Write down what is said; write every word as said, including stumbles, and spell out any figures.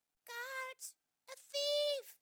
Guards! A thief!